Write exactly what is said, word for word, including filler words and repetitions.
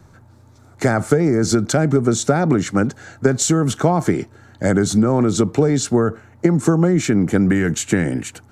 Cafe is a type of establishment that serves coffee and is known as a place where information can be exchanged.